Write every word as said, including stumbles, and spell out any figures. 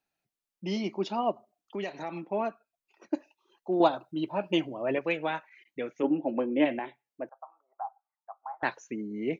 ดีกูชอบกูอยากทำเพราะว่ากูอะมีภาพในหัวไว้แล้วเว้ยว่าเดี๋ยวซุ้มของมึงเนี่ยนะมันจะต้องมีแบบดอกไม้หลากสี